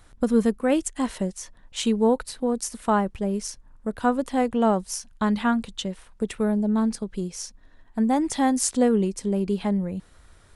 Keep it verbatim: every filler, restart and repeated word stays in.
but with a great effort she walked towards the fireplace, recovered her gloves and handkerchief which were on the mantelpiece, and then turned slowly to Lady Henry.